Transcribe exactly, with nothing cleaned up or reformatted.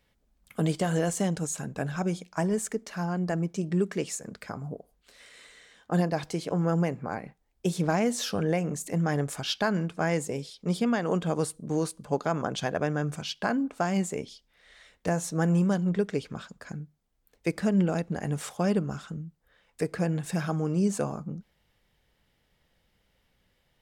Und ich dachte, das ist ja interessant. Dann habe ich alles getan, damit die glücklich sind, kam hoch. Und dann dachte ich, oh Moment mal, ich weiß schon längst, in meinem Verstand weiß ich, nicht in meinen unterbewussten Programmen anscheinend, aber in meinem Verstand weiß ich, dass man niemanden glücklich machen kann. Wir können Leuten eine Freude machen. Wir können für Harmonie sorgen.